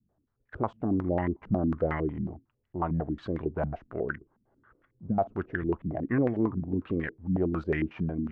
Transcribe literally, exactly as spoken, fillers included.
customer long-term value on every single dashboard. That's what you're looking at. You're no longer looking at realizations